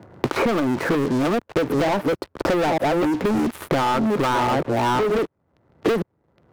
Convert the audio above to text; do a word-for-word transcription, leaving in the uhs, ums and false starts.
killing treatment is left to let L M P dogs lie down.